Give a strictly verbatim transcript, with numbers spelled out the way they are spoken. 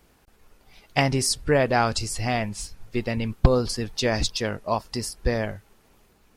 And he spread out his hands with an impulsive gesture of despair.